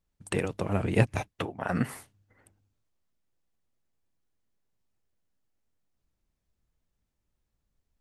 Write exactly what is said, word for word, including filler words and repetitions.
Pero toda la vida estás tú, man.